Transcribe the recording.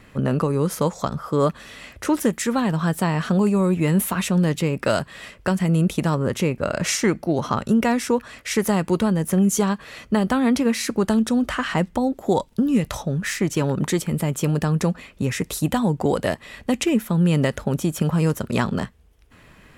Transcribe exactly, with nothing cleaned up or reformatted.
能够有所缓和。除此之外的话，在韩国幼儿园发生的这个刚才您提到的这个事故哈，应该说是在不断的增加。那当然这个事故当中它还包括虐童事件，我们之前在节目当中也是提到过的。那这方面的统计情况又怎么样呢？